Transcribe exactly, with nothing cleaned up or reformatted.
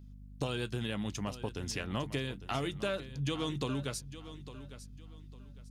todavía tendría mucho más potencial, ¿no? Que ahorita yo veo un Toluca